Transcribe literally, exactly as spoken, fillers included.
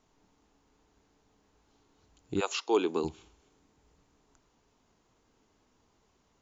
я в школе был